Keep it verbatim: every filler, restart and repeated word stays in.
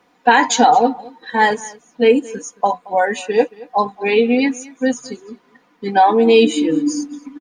Paschal has places of worship of various Christian denominations.